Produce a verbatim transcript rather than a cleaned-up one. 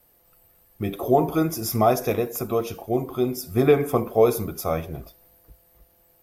Mit Kronprinz ist meist der letzte deutsche Kronprinz Wilhelm von Preußen bezeichnet.